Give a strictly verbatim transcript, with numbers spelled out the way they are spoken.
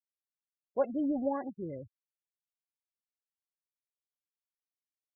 What do you want here?